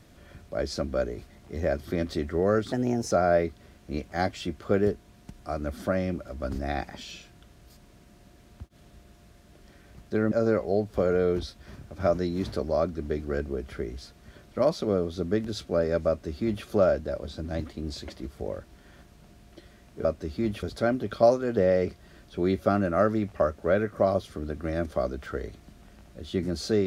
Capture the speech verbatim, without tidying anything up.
by somebody. It had fancy drawers on the inside, and he actually put it on the frame of a Nash. There are other old photos of how they used to log the big redwood trees. There also was a big display about the huge flood that was in nineteen sixty-four. About the huge, it was time to call it a day, so we found an R V park right across from the grandfather tree. As you can see,